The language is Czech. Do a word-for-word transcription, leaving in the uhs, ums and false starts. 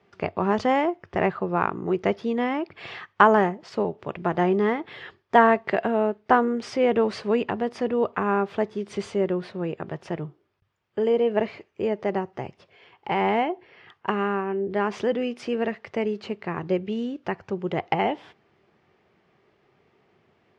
ohaře, které chová můj tatínek, ale jsou podbadajné, tak uh, tam si jedou svoji abecedu a fletíci si jedou svoji abecedu. Liry vrch je teda teď E a následující vrch, který čeká Debí, tak to bude F.